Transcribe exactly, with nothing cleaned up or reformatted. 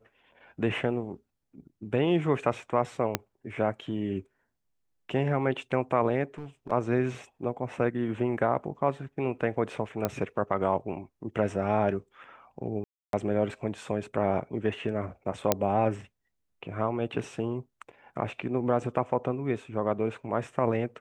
deixando bem injusta a situação, já que quem realmente tem um talento, às vezes não consegue vingar por causa que não tem condição financeira para pagar algum empresário ou as melhores condições para investir na, na sua base. Que realmente assim, acho que no Brasil está faltando isso, jogadores com mais talento